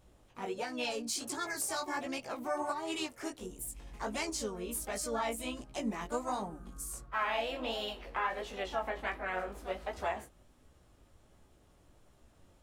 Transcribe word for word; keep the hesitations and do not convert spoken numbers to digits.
At a young age, she taught herself how to make a variety of cookies, eventually specializing in macarons. I make uh, the traditional French macarons with a twist.